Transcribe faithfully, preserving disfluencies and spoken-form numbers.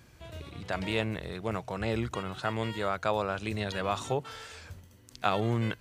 y también, eh, bueno, con él, con el Hammond, lleva a cabo las líneas de bajo a un